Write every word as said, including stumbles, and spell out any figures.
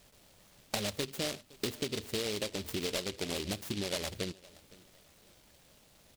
A la fecha, este trofeo era considerado como el máximo galardón